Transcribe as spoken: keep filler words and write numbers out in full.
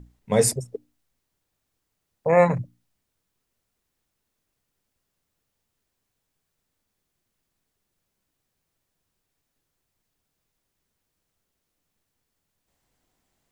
Mas se você- é,